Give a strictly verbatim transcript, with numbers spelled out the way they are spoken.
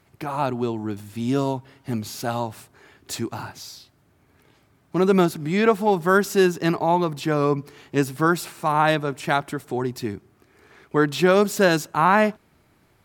God will reveal himself to us. One of the most beautiful verses in all of Job is verse five of chapter forty-two, where Job says, I